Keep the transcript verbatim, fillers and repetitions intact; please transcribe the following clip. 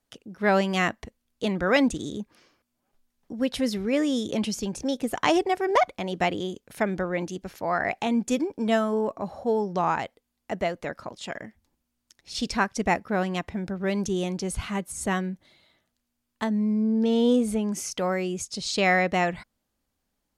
growing up in Burundi, which was really interesting to me because I had never met anybody from Burundi before and didn't know a whole lot about their culture. She talked about growing up in Burundi and just had some amazing stories to share about